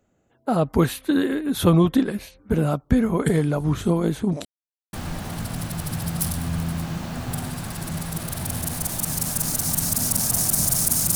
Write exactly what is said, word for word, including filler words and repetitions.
Ah, pues eh, son útiles, ¿verdad? Pero el abuso es un...